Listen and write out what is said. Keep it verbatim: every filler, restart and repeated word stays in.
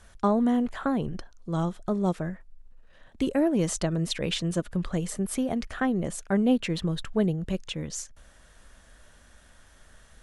All mankind love a lover. The earliest demonstrations of complacency and kindness are nature's most winning pictures.